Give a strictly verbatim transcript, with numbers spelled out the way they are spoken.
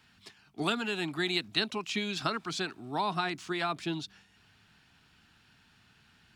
Limited ingredient dental chews, one hundred percent rawhide free options.